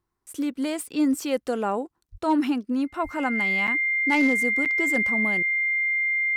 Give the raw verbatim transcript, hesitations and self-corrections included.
"Sleepless इन सिएटोल"आव टम हेंकनि फाव खालामनाया नायनो जोबोद गोजोनथावमोन।